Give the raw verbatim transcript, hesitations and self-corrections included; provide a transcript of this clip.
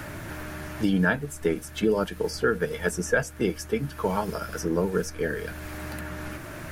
The United States Geological Survey has assessed the extinct koala as a low-risk area.